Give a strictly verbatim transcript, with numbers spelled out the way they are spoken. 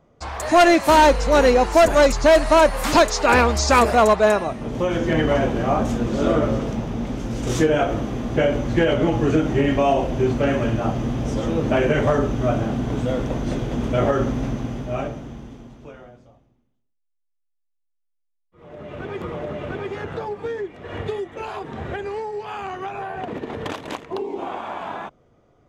twenty-five twenty, a foot race, ten five, touchdown, South Alabama. Let's play this game right now. Let's get out. Okay, let's get out. We're going to present the game ball to his family tonight. Hey, they're hurting right now. They're hurting. All right? Let's play our ass off. Let me get two feet, two gloves, and ooh-ah, right there. Ooh-ah.